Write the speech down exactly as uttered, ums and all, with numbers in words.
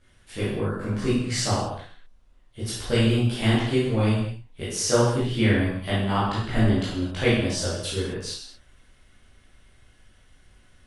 if it were completely solid. Its plating can't give way, it's self-adhering and not dependent on the tightness of its rivets.